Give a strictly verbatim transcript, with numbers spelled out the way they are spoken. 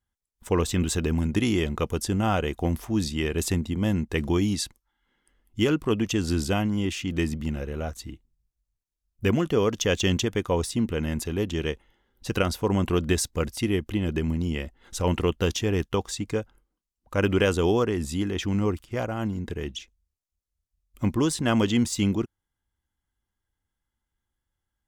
Folosindu-se de mândrie, încăpățânare, confuzie, resentiment, egoism, el produce zâzanie și dezbină relații. De multe ori, ceea ce începe ca o simplă neînțelegere se transformă într-o despărțire plină de mânie sau într-o tăcere toxică care durează ore, zile și uneori chiar ani întregi. În plus, ne amăgim singuri